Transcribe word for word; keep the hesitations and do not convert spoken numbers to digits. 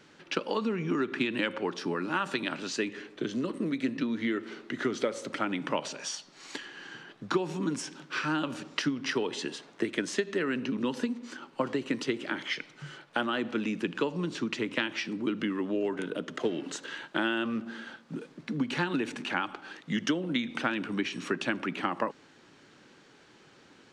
to other European airports who are laughing at us, saying there's nothing we can do here because that's the planning process. Governments have two choices. They can sit there and do nothing, or they can take action. And I believe that governments who take action will be rewarded at the polls. Um, we can lift the cap. You don't need planning permission for a temporary car park.